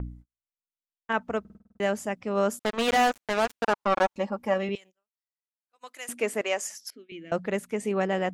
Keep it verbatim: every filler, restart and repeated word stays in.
propia, o sea, que vos te miras, te vas a un reflejo que va viviendo. ¿Cómo crees que sería su vida? ¿O crees que es igual a la